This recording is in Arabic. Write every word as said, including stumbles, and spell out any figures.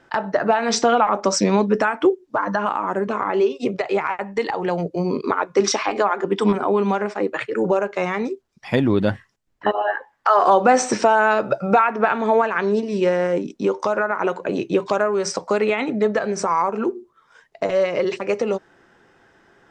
ابدا بقى انا اشتغل على التصميمات بتاعته، بعدها اعرضها عليه يبدا يعدل، او لو ما عدلش حاجه وعجبته من اول مره فيبقى خير وبركه يعني. حلو ده. اه اه بس فبعد بقى ما هو العميل ي- يقرر على يقرر ويستقر يعني، بنبدا نسعر له آه، الحاجات اللي